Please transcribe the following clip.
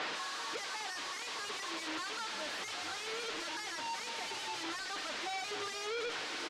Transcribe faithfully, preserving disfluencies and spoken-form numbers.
You better thank me, give me money for sick leave. You better thank me, give me money for paid leave.